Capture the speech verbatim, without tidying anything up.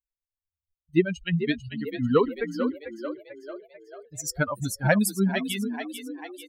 Dementsprechend wird die Reload wechseln. Es ist kein offenes Geheimnis, wohin wir gehen.